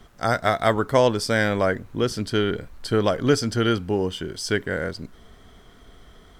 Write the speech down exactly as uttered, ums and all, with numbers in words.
I, I, I recall it saying like, listen to to like listen to this bullshit, sick ass.